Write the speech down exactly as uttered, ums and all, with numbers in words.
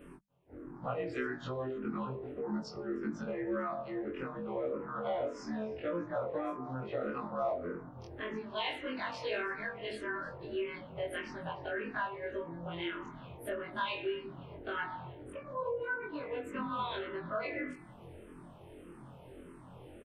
My name is Eric George, developing performance and roofing. Today we're out here with Kelly Doyle in her house, and Kelly's got a problem. We're going to try to help her out with. Um, last week, actually, our air conditioner unit that's actually about thirty-five years old went out. So at night we thought, it's getting a little warm here. What's going on? And the breaker